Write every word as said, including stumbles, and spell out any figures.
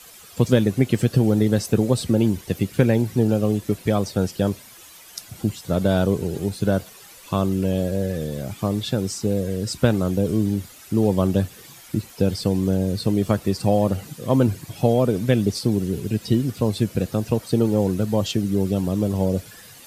fått väldigt mycket förtroende i Västerås, men inte fick förlängt nu när de gick upp i Allsvenskan. Fostrad där och, och, och sådär. Han, eh, han känns eh, spännande, ung, lovande ytter som, eh, som ju faktiskt har, ja, men, har väldigt stor rutin från Superettan trots sin unga ålder, bara tjugo år gammal, men har